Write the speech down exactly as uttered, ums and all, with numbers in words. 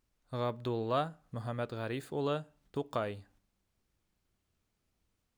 Ғабдулла Мөхәммәтғариф улы Тукай